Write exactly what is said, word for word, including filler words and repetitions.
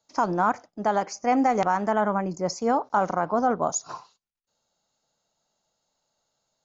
Just al nord de l'extrem de llevant de la urbanització el Racó del Bosc.